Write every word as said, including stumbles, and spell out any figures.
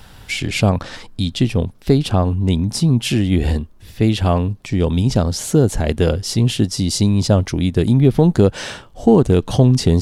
史上以这种非常宁静致远、非常具有冥想色彩的新世纪新印象主义的音乐风格获得空前